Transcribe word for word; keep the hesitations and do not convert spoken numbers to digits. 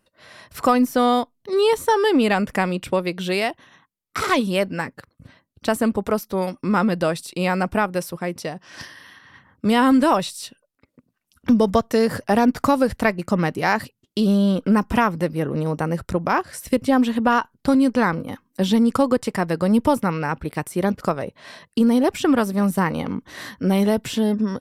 W końcu nie samymi randkami człowiek żyje, a jednak czasem po prostu mamy dość. I ja naprawdę, słuchajcie, miałam dość, bo po tych randkowych tragikomediach i naprawdę wielu nieudanych próbach stwierdziłam, że chyba to nie dla mnie, że nikogo ciekawego nie poznam na aplikacji randkowej. I najlepszym rozwiązaniem, najlepszym